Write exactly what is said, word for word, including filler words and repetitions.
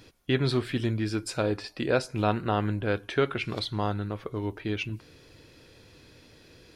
Ebenso fiel in diese Zeit die ersten Landnahmen der türkischen Osmanen auf europäischen Boden.